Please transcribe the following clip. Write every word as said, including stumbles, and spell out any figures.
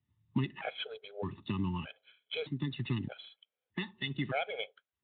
might actually be worth down the line. Just, thanks for joining us. Yeah, thank you for having me.